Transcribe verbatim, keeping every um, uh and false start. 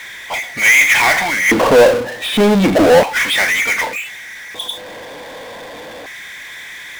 为茶茱萸科新异果属下的一个种。